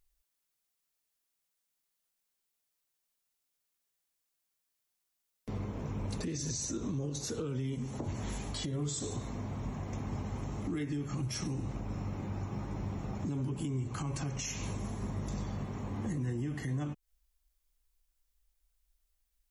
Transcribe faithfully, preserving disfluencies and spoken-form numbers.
This is the most early Chiyoso radio control Lamborghini Countach, and then you cannot